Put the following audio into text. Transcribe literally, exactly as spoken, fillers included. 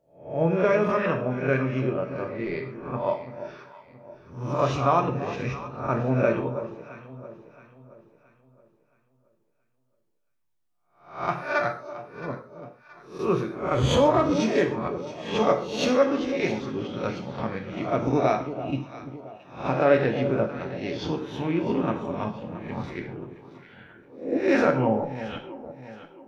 問題のための問題の授業だったんで、なんか、難しいなと思ってね、あの問題とか。そうですね。小学受験もあるし、小学、中学受験をする人たちのために、あ僕が働いた塾だったんで、そう、そういうことなのかなと思ってますけど。A さんの